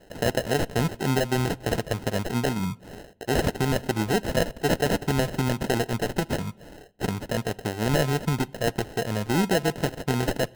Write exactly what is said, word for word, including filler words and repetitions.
Referenz in der Bundesreferenz in Berlin. Großes Thema für die Wirtschaft ist das Thema finanzielle Unterstützung. Im Standort Corona-Hilfen gibt es für eine Energie der Wirtschaftsminister